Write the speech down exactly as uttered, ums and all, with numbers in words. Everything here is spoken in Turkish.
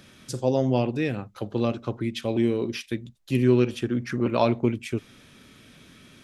falan vardı ya. Kapılar kapıyı çalıyor işte, giriyorlar içeri, üçü böyle alkol içiyor.